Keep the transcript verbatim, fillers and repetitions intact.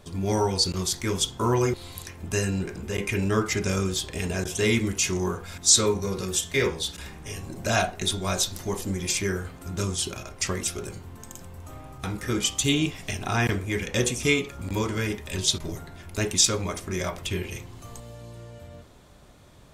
morals and those skills early, then they can nurture those, and as they mature, so go those skills. And that is why it's important for me to share those uh, traits with them. I'm Coach T, and I am here to educate, motivate, and support. Thank you so much for the opportunity.